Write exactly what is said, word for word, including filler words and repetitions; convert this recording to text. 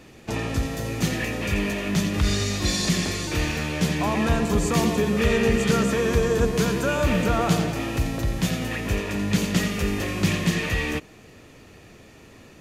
Av människor som till meningslöshet är dömda.